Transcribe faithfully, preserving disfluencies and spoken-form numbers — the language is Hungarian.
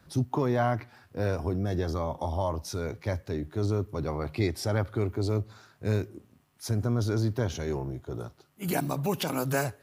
cukkolják, hogy megy ez a, a harc kettejük között, vagy a két szerepkör között. Szerintem ez, ez így teljesen jól működött. Igen, már bocsánat, de